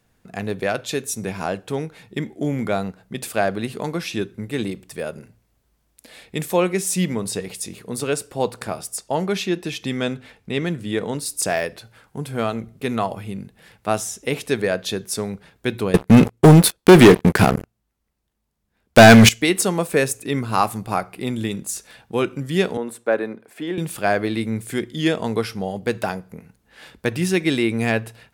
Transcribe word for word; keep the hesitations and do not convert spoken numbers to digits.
eine wertschätzende Haltung im Umgang mit freiwillig Engagierten gelebt werden. In Folge siebenundsechzig unseres Podcasts Engagierte Stimmen nehmen wir uns Zeit und hören genau hin, was echte Wertschätzung bedeuten und bewirken kann. Beim Spätsommerfest im Hafenpark in Linz wollten wir uns bei den vielen Freiwilligen für ihr Engagement bedanken. Bei dieser Gelegenheit